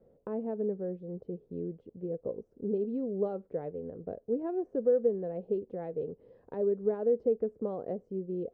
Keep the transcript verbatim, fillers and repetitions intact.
I have an aversion to huge vehicles. Maybe you love driving them, but we have a Suburban that I hate driving. I would rather take a small S U V